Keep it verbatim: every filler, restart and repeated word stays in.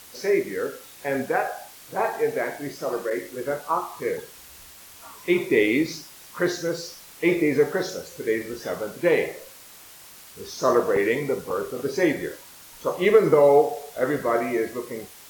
Savior, and that, that event we celebrate with an octave. Eight days, Christmas, eight days of Christmas. Today's the seventh day. We're celebrating the birth of the Savior. So even though everybody is looking